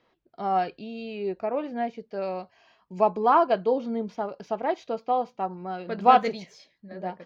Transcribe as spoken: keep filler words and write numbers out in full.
А, и король, значит, э, во благо должен им со- соврать, что осталось там э, двадцать, Подбодрить. Да, да, да,